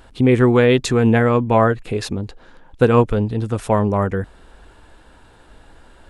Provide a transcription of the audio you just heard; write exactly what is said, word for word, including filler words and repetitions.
He made her way to a narrow barred casement that opened into the farm larder.